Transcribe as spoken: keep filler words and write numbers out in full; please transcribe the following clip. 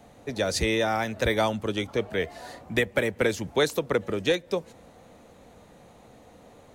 Ya se ha entregado un proyecto de, pre, de pre-presupuesto, preproyecto.